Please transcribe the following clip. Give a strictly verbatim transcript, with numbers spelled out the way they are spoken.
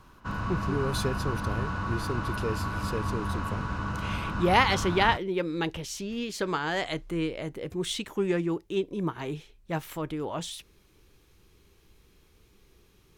Det er jo også satser hos dig, ligesom de klassiske satser hos din far. Ja, altså jeg, jeg, man kan sige så meget, at, det, at, at musik ryger jo ind i mig. Jeg får det jo også